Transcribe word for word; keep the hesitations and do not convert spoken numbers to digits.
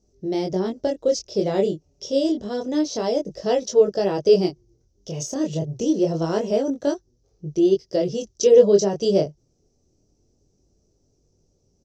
मैदान पर कुछ खिलाड़ी खेल भावना शायद घर छोड़कर आते हैं। कैसा रद्दी व्यवहार है उनका, देखकर ही चिढ़ हो जाती है।